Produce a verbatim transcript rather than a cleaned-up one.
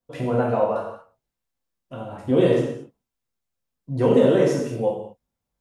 苹果蛋糕吧？呃，有点有点类似苹果，